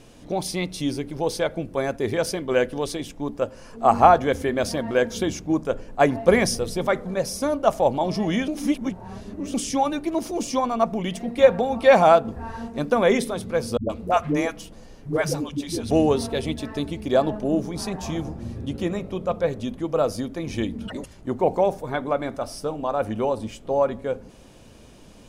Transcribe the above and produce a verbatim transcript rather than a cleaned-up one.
conscientiza, que você acompanha a T V Assembleia, que você escuta a Rádio F M Assembleia, que você escuta a imprensa, você vai começando a formar um juízo, um que funciona e o que não funciona na política, o que é bom e o que é errado. Então é isso que nós precisamos, estar atentos com essas notícias boas que a gente tem que criar no povo, o incentivo de que nem tudo está perdido, que o Brasil tem jeito. E o COCOL foi uma regulamentação maravilhosa, histórica,